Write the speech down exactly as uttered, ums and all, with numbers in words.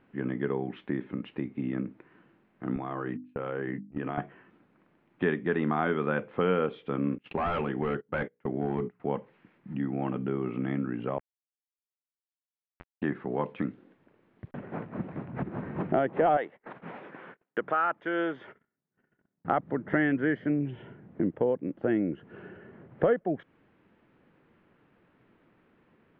you're going to get all stiff and sticky and, and worried. So, you know, get, get him over that first and slowly work back towards what you want to do as an end result. Thank you for watching. Okay, departures, upward transitions, important things. People